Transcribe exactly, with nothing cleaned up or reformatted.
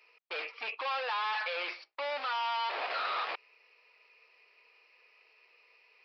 Pepsi Cola, espuma.